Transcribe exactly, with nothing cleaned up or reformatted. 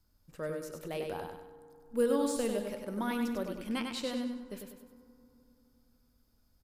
throes of labour. We'll also look at the mind-body connection, the